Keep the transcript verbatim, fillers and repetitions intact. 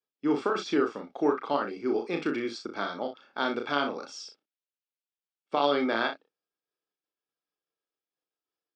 You will first hear from Court Carney, who will introduce the panel and the panelists. Following that,